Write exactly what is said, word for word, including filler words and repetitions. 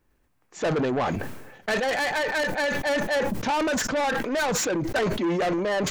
seventy-one. And, and, and, and, and, and Thomas Clark Nelson, thank you, young man,